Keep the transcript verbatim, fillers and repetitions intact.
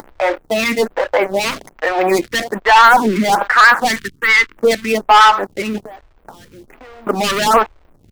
and standards that they want. And when you accept the job and you have a contract that says you can't be involved in things that uh, impugn the morality